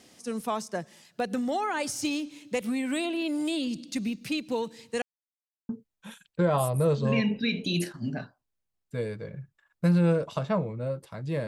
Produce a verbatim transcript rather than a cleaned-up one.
faster and faster. But the more I see that we really need to be people that are 对啊，那个时候练最低层的。对对对，但是好像我们的团建